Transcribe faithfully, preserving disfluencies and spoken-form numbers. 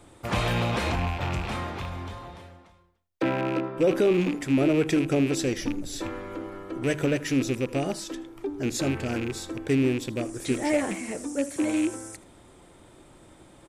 Welcome to Manawatu Conversations, recollections of the past and sometimes opinions about the future. Today I have with me